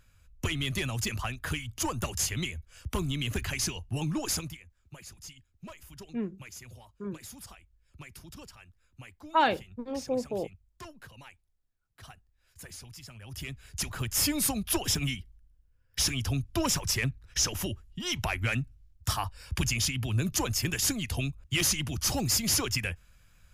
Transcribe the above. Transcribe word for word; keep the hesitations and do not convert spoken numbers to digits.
背面电脑键盘可以转到前面，帮你免费开设网络商店，卖手机、卖服装、嗯、卖鲜花、嗯、卖蔬菜、卖土特产、卖工艺品、什么商品都可卖。看，在手机上聊天就可轻松做生意。生意通多少钱？首付一百元。它不仅是一部能赚钱的生意通，也是一部创新设计的